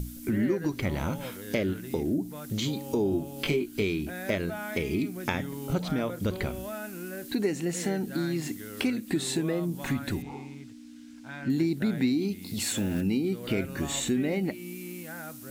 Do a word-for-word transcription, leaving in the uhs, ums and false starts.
logokala, L O G O K A L A, at hotmail dot com. Today's lesson is quelques semaines plus tôt. Les bébés qui sont nés quelques semaines